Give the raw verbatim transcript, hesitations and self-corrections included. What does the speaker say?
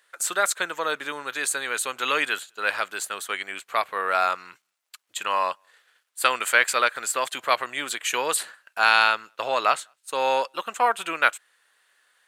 So that's kind of what I'll be doing with this anyway. So I'm delighted that I have this now, so I can use proper, um, you know, sound effects, all that kind of stuff, do proper music shows, um, the whole lot. So looking forward to doing that.